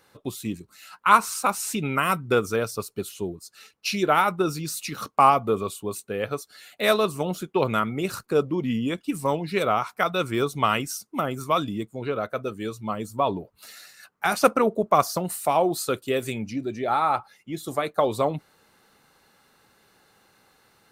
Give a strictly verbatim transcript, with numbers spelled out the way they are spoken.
possível. Assassinadas essas pessoas, tiradas e extirpadas as suas terras, elas vão se tornar mercadoria que vão gerar cada vez mais, mais valia, que vão gerar cada vez mais valor. Essa preocupação falsa que é vendida de ah, isso vai causar um